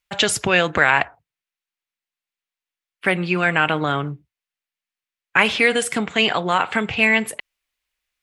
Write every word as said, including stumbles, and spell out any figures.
such a spoiled brat. Friend, you are not alone. I hear this complaint a lot from parents,